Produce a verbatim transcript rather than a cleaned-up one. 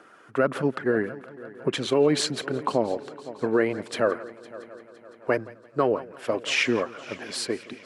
a dreadful period which has always since been called the Reign of Terror, when no one felt sure of his safety.